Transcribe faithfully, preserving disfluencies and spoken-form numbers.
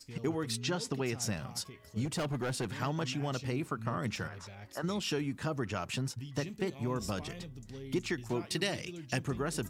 It works just the way it sounds. You tell Progressive how much you want to pay for car insurance, and they'll show you coverage options that fit your budget. Get your quote today at progressive